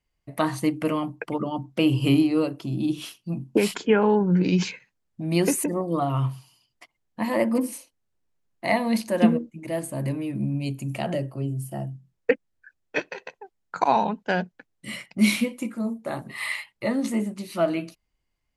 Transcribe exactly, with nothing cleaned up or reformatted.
Passei por uma, por um aperreio aqui. O que é que houve? Meu celular. Ah, É uma história muito engraçada. Eu me meto em cada coisa, sabe? Conta. Deixa eu te contar. Eu não sei se eu te falei que